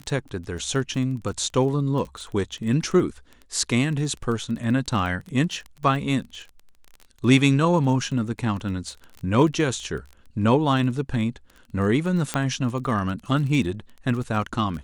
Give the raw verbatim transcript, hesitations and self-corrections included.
detected their searching but stolen looks, which, in truth, scanned his person and attire inch by inch. Leaving no emotion of the countenance, no gesture, no line of the paint, nor even the fashion of a garment unheeded and without comment.